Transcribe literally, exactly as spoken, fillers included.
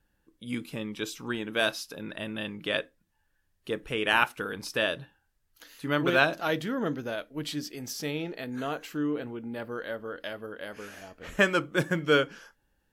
you can just reinvest and, and then get get paid after instead. Do you remember Wait, that? I do remember that, which is insane and not true and would never, ever, ever, ever happen. And the and the